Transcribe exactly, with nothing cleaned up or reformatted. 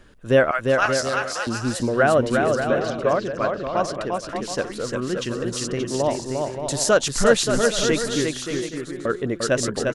There are there are classes whose morality is best guarded by the positive precepts of religion and state law. To such persons, Shakespeare's are inaccessible.